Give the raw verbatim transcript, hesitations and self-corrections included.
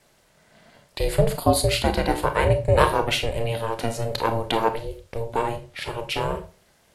Die fünf großen Städte der Vereinigten Arabischen Emirate sind Abu Dhabi, Dubai, Schardscha,